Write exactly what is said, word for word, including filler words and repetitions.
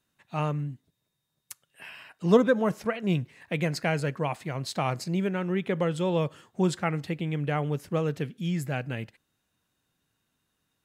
um, a little bit more threatening against guys like Raufeon Stots and even Enrique Barzola, who was kind of taking him down with relative ease that night.